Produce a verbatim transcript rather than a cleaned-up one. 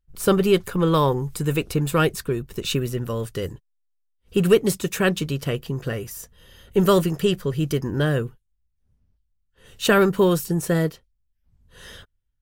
somebody had come along to the victims' rights group that she was involved in. He'd witnessed a tragedy taking place, involving people he didn't know. Sharon paused and said,